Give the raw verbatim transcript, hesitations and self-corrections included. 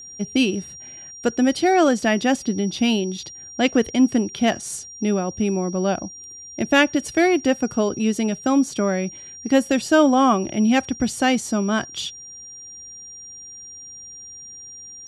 a thief, but the material is digested and changed, like with Infant Kiss, new L P more below. In fact, it's very difficult using a film story because they're so long and you have to precise so much.